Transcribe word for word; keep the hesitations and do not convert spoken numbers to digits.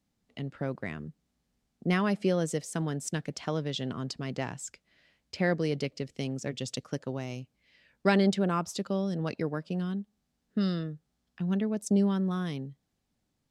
and program. Now I feel as if someone snuck a television onto my desk. Terribly addictive things are just a click away. Run into an obstacle in what you're working on? Hmm, I wonder what's new online.